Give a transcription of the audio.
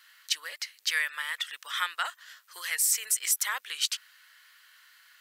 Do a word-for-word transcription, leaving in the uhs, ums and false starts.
Jeremiah Tulipohamba, who has since established